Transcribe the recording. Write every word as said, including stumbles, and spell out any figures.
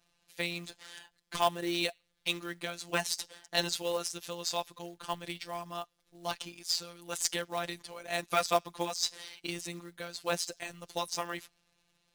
famed comedy Ingrid Goes West, and as well as the philosophical comedy drama Lucky. So let's get right into it. And first up, of course, is Ingrid Goes West, and the plot summary